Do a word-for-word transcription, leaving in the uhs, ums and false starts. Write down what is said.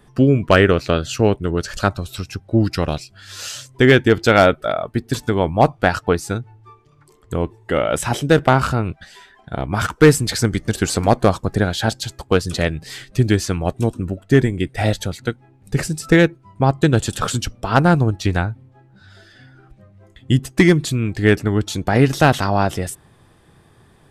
бүүн баяр болоод шууд нөгөө цахилгаан тосрч гүүж ороод тэгээд явж байгаа бидэрт нөгөө мод байхгүйсэн. Нөгөө салан дээр баахан мах байсан ч гэсэн биднэрт ерөөсөн мод байхгүй тэрийг шаарч чадахгүйсэн ч харин тэнд байсан моднууд нь бүгдээр ингээд тайрч болдог. Тэгсэн чи тэгээд модын очиж зогсон чи банан унж гинэ. Иддэг юм чин тэгээд нөгөө чин баярлал аваал яс.